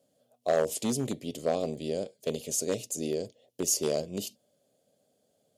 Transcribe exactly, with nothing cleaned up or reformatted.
Auf diesem Gebiet waren wir, wenn ich es recht sehe, bisher nicht